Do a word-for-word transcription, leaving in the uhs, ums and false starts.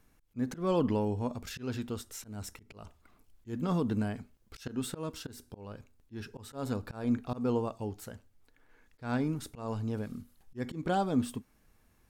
Netrvalo dlouho a příležitost se naskytla. Jednoho dne předusela přes pole, jež osázel Káin Abelova ovce. Káin vzplál hněvem. Jakým právem vstup...